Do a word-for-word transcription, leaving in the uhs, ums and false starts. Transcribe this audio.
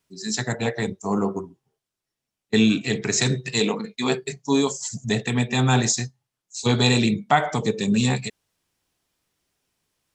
insuficiencia cardíaca en todos los grupos. El, el, presente, el objetivo de este estudio, de este metaanálisis, fue ver el impacto que tenía